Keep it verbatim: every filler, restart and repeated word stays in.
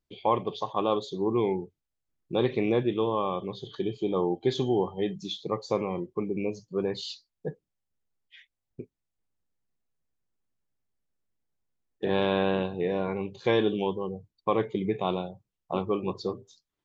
الحوار ده بصراحة لا، بس بيقولوا ملك النادي اللي هو ناصر خليفي لو كسبوا هيدي اشتراك سنة لكل الناس ببلاش. يا يا أنا متخيل الموضوع ده اتفرج في البيت على على كل الماتشات.